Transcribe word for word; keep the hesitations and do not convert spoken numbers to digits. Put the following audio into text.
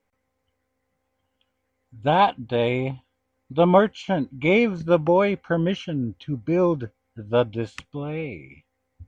That day, the merchant gave the boy permission to build the display.